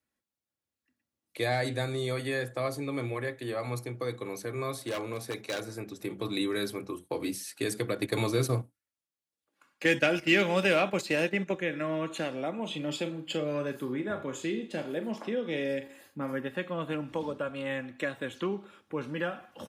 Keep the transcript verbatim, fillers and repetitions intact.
¿Qué hay, Dani? Oye, estaba haciendo memoria que llevamos tiempo de conocernos y aún no sé qué haces en tus tiempos libres o en tus hobbies. ¿Quieres que platiquemos de eso? ¿Qué tal, tío? ¿Cómo te va? Pues si hace tiempo que no charlamos y no sé mucho de tu vida, pues sí, charlemos, tío, que me apetece conocer un poco también qué haces tú. Pues mira,